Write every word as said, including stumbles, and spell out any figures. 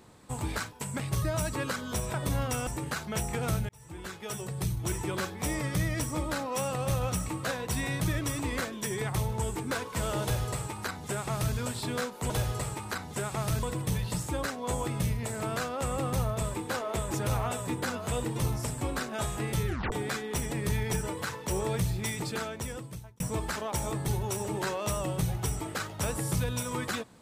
محتاج الحنان مكانك بالقلب والقلب يهواك. اجيب من يلي يعوض مكانك. تعالوا شوفوا تعال وقتش سوى وياي. ساعات تخلص كلها حيرة وجهي كان يضحك وافرح هواي. هسه الوجه